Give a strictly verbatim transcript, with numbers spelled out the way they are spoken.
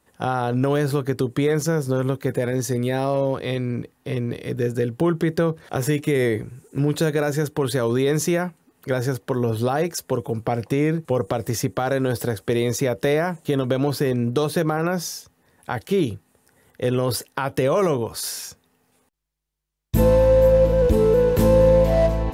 Uh, no es lo que tú piensas, no es lo que te han enseñado en, en, desde el púlpito. Así que muchas gracias por su audiencia. Gracias por los likes, por compartir, por participar en nuestra experiencia atea. Que nos vemos en dos semanas aquí en Los Ateólogos.